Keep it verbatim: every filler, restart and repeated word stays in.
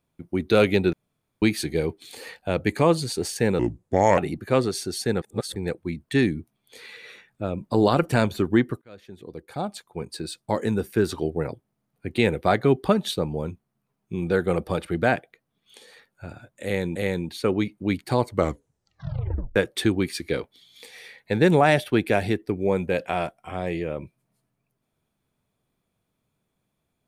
we dug into weeks ago, uh, because it's a sin of the body, because it's a sin of something that we do, um, a lot of times the repercussions or the consequences are in the physical realm. Again, if I go punch someone, they're going to punch me back. Uh, and and so we, we talked about that two weeks ago. And then last week I hit the one that I, I um,